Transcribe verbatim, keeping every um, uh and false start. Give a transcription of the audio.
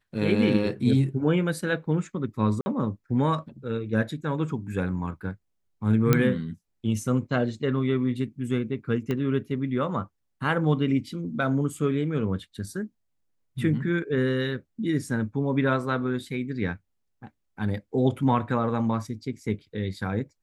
Neyle ilgili? Ee, Ya iyi. Puma'yı mesela konuşmadık fazla ama Puma e, gerçekten o da çok güzel bir marka. Hani böyle Hmm. insanın tercihlerine uyabilecek düzeyde kalitede üretebiliyor ama her modeli için ben bunu söyleyemiyorum açıkçası. Hı hı. Çünkü e, birisi hani Puma biraz daha böyle şeydir ya, hani old markalardan bahsedeceksek e, şayet.